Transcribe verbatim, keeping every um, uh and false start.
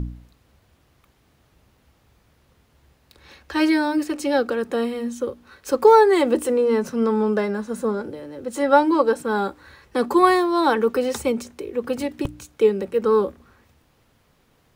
会場の大きさ違うから大変そう。そこはね別にねそんな問題なさそうなんだよね。別に番号がさ、なんか公園はろくじゅっセンチってろくじゅうピッチって言うんだけど、